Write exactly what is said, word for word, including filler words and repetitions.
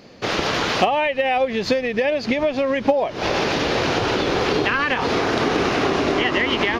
All right now, Ocean City Dennis, give us a report. Nada. Yeah, there you go.